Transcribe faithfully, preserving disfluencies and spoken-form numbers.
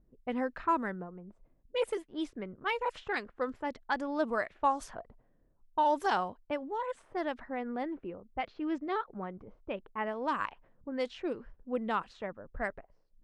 In her calmer moments, Missus Eastman might have shrunk from such a deliberate falsehood, although it was said of her in Lynnfield that she was not one to stick at a lie when the truth would not serve her purpose.